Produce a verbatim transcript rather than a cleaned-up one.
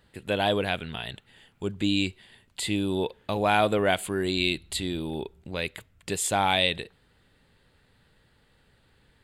that I would have in mind would be to allow the referee to like decide